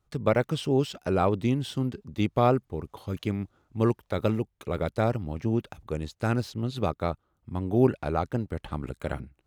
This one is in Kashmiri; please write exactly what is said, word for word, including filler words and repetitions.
تہٕ برعکس اوس علاؤالدین سُنٛد دیپالپورٕک حٲکم ملک تغلق لگاتار موجودٕ افغانستانس منٛز واقع منگول علاقن پٮ۪ٹھ حملہٕ کران۔